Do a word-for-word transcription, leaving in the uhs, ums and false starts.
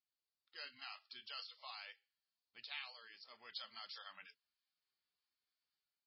good enough to justify the calories, of which I'm not sure how many.